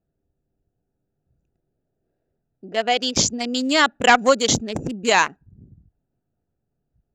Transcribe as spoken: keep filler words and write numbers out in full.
Говоришь на меня, проводишь на себя.